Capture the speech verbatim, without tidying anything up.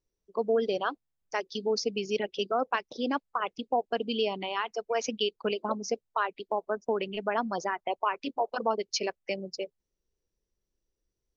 को बोल देना, ताकि वो उसे बिजी रखेगा। और बाकी ना पार्टी पॉपर भी ले आना यार, जब वो ऐसे गेट खोलेगा हम उसे पार्टी पॉपर फोड़ेंगे, बड़ा मजा आता है, पार्टी पॉपर बहुत अच्छे लगते हैं मुझे।